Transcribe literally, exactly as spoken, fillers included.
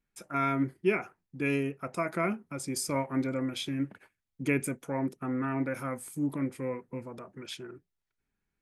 um, yeah, the attacker, as you saw on the other machine, gets a prompt, and now they have full control over that machine.